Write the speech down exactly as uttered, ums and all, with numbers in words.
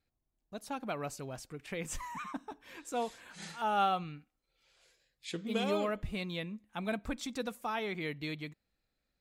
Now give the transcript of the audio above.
let's talk about Russell Westbrook trades. so, um, in your opinion, I'm going to put you to the fire here, dude. You're